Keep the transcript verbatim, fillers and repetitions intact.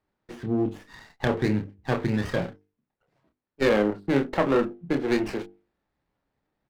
towards helping helping the show. Yeah, a couple of bits of interest